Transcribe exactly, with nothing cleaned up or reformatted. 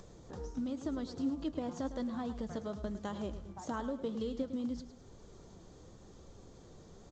मैं समझती हूँ कि पैसा तन्हाई का सबब बनता है। सालों पहले जब मैंने